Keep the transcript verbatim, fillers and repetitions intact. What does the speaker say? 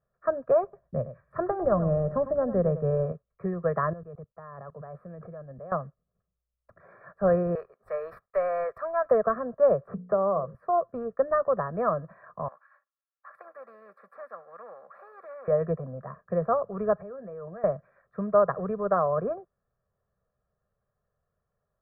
함께 네, 삼백 명의 청소년들에게 교육을 나누게 됐다라고 말씀을 드렸는데요. 저희 이제 이십 대 청년들과 함께 직접 수업이 끝나고 나면 어, 학생들이 주체적으로 회의를 열게 됩니다. 그래서 우리가 배운 내용을 좀 더 우리보다 어린